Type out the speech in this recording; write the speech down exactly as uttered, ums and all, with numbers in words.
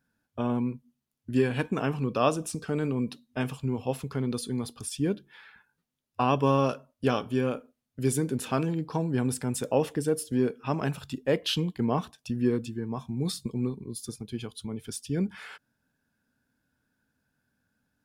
Ähm, wir hätten einfach nur da sitzen können und einfach nur hoffen können, dass irgendwas passiert. Aber ja, wir, wir sind ins Handeln gekommen, wir haben das Ganze aufgesetzt, wir haben einfach die Action gemacht, die wir, die wir machen mussten, um uns das natürlich auch zu manifestieren.